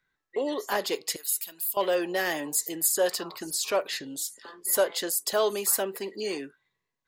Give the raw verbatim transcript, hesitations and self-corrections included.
All adjectives can follow nouns in certain constructions, such as "tell me something new".